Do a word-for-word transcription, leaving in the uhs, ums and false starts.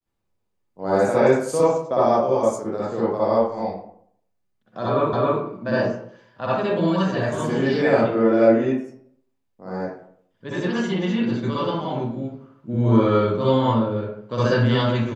Ouais, ça reste soft par rapport à ce que tu as fait auparavant. Ah bah, ah bah, bah, après, pour moi, c'est l'accent C'est léger un qui... peu, la huit. Ouais. Mais c'est pas si léger, parce que quand t'en prends beaucoup, ou euh, quand, euh, quand ça devient un truc